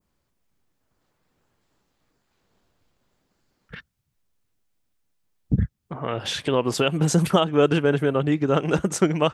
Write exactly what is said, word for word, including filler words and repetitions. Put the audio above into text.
Ah, Ich glaube, das wäre ein bisschen fragwürdig, wenn ich mir noch nie Gedanken dazu gemacht